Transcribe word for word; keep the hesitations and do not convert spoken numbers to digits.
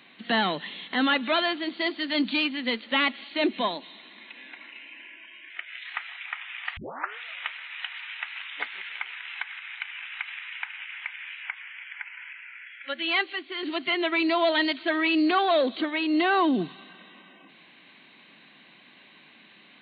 bell. And my brothers and sisters in Jesus, it's that simple. But the emphasis within the renewal, and it's a renewal to renew.